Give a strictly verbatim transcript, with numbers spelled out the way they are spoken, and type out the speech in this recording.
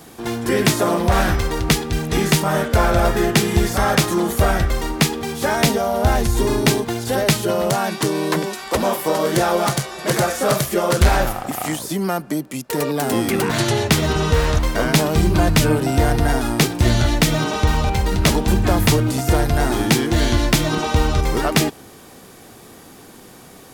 Baby, some wine. It's my color, baby, it's hard to find. Shine your eyes, so stretch your hand, oh. Come on for yawa, make us off your life. If you see my baby, tell her I'm on in my Joriana. I go put down for designer.